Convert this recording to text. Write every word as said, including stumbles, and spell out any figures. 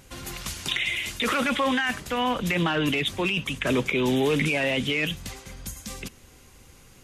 Yo creo que fue un acto de madurez política lo que hubo el día de ayer.